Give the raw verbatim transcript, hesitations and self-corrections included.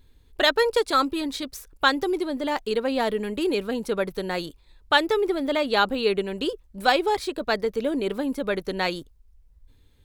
ప్రపంచ ఛాంపియన్షిప్స్ పంతొమ్మిది వందల ఇరవై ఆరు నుండి నిర్వహించబడుతున్నాయి, పంతొమ్మిది వందల యాభై ఏడు నుండి ద్వైవార్షిక పద్ధతిలో నిర్వహించబడుతున్నాయి.